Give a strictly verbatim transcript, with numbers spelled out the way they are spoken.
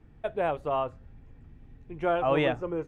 have to have sauce. You try it oh, yeah. with some of this